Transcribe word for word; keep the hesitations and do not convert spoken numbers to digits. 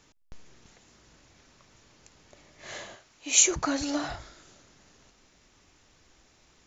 ищу козла